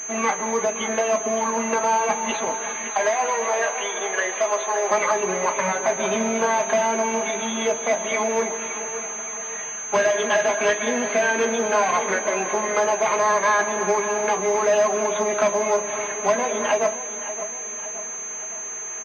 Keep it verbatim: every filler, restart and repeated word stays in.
معدودة ليقولن ما يحدثون ألا يوم يأتيهم ليس مصروفا عنهم وحاق بهم ما كانوا به يستهزئون ولئن أذقنا الإنسان منا رحمة ثم نزعناها منه إنه ليئوس كفور ولئن أذقنا